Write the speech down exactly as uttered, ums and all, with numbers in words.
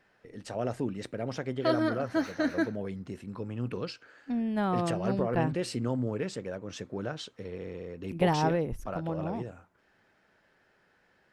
el chaval azul, y esperamos a que llegue la ambulancia, que tardó como veinticinco minutos, no, el chaval nunca. probablemente, si no muere, se queda con secuelas eh, de hipoxia Graves, para toda no? la vida.